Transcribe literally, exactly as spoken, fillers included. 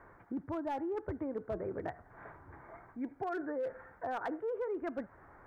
இப்போது அறியப்பட்டு இருப்பதை விட இப்பொழுது அங்கீகரிக்கப்பட்டு